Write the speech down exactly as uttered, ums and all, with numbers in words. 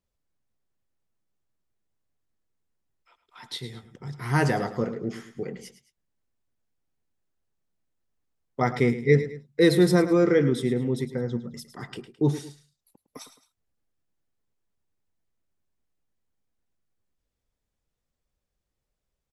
Apache, Apache. Ah, ya va a correr. Uf, buenísimo. ¿Para qué? Es- Eso es algo de relucir en música de su país. ¿Para qué? Uf.